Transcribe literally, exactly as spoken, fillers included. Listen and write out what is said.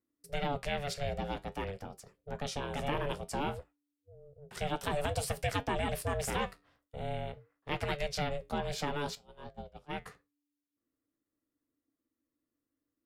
ספינה עוקב, יש לי דבר קטן אם אתה רוצה. בבקשה. קטן, אנחנו צהוב. בחירתך, יובנטוס תבטיחה את העלייה לפני המשחק. רק נגיד שכל מי שאמר שרונלדו דוחק.